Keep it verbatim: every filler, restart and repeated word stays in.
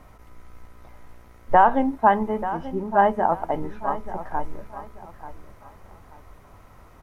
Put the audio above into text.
Darin fanden sich Hinweise auf eine schwarze Kasse.